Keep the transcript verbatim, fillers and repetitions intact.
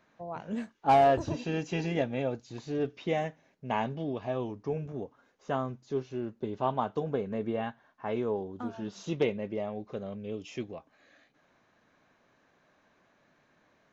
说完了。呃，其实其实也没有，只是偏南部还有中部，像就是北方嘛，东北那边还有就是嗯，西北那边，我可能没有去过。